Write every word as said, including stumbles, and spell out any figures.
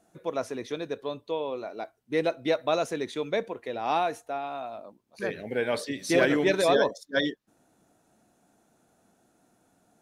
por las selecciones de pronto la, la, va la selección B porque la A está... Sí, hombre, no, sí, sí hay un... Pierde valor. Sí hay, sí hay,